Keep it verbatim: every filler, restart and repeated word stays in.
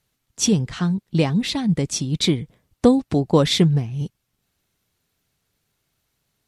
健康、良善的极致都不过是美。